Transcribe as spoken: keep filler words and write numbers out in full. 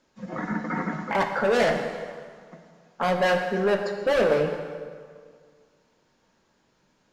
At Corinth, although he lived poorly,